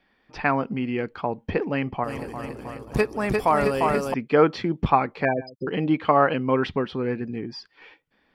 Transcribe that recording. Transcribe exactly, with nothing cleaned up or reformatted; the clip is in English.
talent media called Pit Lane Parlay. Pit Lane Parlay is the go-to podcast for IndyCar and motorsports related news.